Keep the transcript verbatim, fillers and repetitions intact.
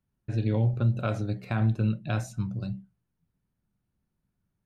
It has reopened as the Camden Assembly.